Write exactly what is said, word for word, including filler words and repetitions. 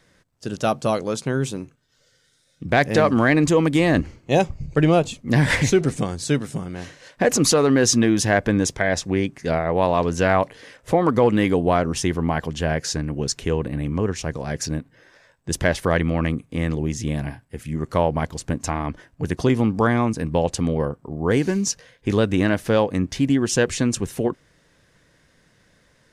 to the Top Talk listeners. And backed and, up and ran into them again. Yeah, pretty much. Super fun. Super fun, man. Had some Southern Miss news happen this past week uh, while I was out. Former Golden Eagle wide receiver Michael Jackson was killed in a motorcycle accident this past Friday morning in Louisiana. If you recall, Michael spent time with the Cleveland Browns and Baltimore Ravens. He led the N F L in T D receptions with four.